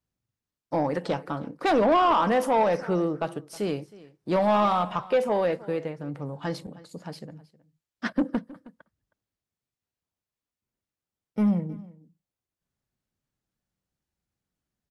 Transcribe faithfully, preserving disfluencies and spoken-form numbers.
어, 이렇게 약간, 그냥 영화 안에서의 그가 좋지, 영화 밖에서의 그에 대해서는 별로 관심이 없어, 사실은. 음.